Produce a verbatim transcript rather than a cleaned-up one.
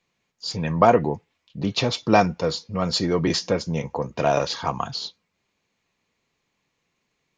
Sin embargo, dichas plantas no han sido vistas ni encontradas jamás.